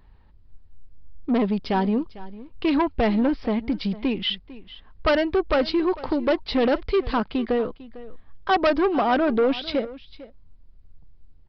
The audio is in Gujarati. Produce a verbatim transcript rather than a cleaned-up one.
મેં વિચાર્યું કે હું પહેલો સેટ જીતીશ, પરંતુ પછી હું ખૂબ જ ઝડપથી થાકી ગયો. આ બધો મારો દોષ છે.